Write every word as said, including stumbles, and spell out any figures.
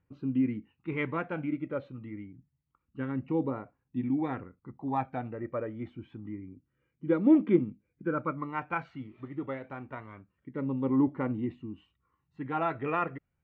sendiri, kehebatan diri kita sendiri. Jangan coba di luar kekuatan daripada Yesus sendiri. Tidak mungkin kita dapat mengatasi begitu banyak tantangan. Kita memerlukan Yesus. Segala gelar